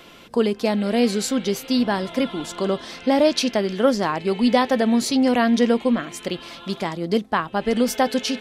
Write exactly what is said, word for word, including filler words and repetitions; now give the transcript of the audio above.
che hanno reso suggestiva Al crepuscolo la recita del Rosario guidata da Monsignor Angelo Comastri, vicario del Papa per lo Stato cittadino.